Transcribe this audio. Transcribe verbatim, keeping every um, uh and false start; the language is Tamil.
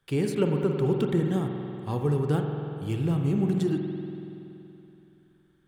கேஸ்ல மட்டும் தோத்துட்டேன்னா அவ்வளவுதான், எல்லாமே முடிஞ்சது.